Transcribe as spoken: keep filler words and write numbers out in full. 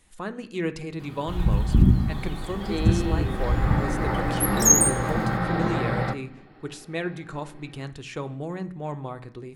Finally irritated Yvonne most, and confirmed his dislike for him, was the peculiar revolting familiarity which Smerdukov began to show more and more markedly